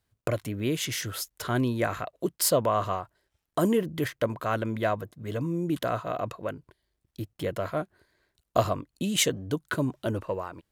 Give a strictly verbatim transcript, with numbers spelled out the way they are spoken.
प्रतिवेशिषु स्थानीयाः उत्सवाः अनिर्दिष्टं कालं यावत् विलम्बिताः अभवन् इत्यतः अहम् ईषत् दुःखम् अनुभवामि।